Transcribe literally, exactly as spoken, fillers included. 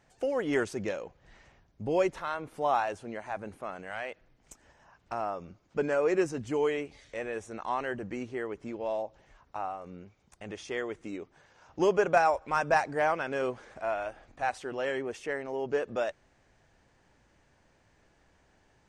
Four years ago. Boy, time flies when you're having fun, right? Um, but no, it is a joy, and it is an honor to be here with you all um, and to share with you. A little bit about my background. I know uh, Pastor Larry was sharing a little bit, but